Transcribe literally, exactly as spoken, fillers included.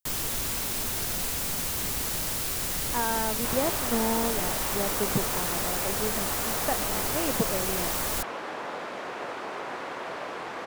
Uh, we didn't know like when to book or whatever. We just we start like, where you book early ah?